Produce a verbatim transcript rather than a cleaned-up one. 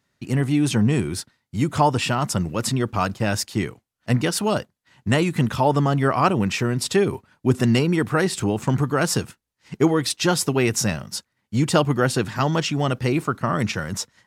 The interviews or news, you call the shots on what's in your podcast queue. And guess what? Now you can call them on your auto insurance too with the Name Your Price tool from Progressive. It works just the way it sounds. You tell Progressive how much you want to pay for car insurance,